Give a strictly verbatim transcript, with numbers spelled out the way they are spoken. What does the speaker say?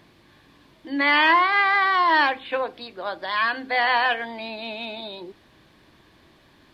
När så gick den där ni